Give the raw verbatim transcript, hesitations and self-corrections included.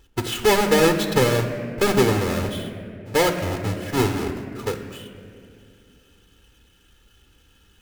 It swung on its tail, pendulum-wise, barking infuriated clicks.